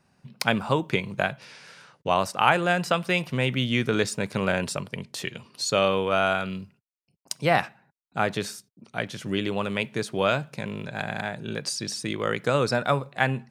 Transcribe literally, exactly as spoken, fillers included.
I'm hoping that whilst I learn something, maybe you, the listener, can learn something too. So um, yeah, I just I just really want to make this work, and uh, let's just see where it goes. And oh, and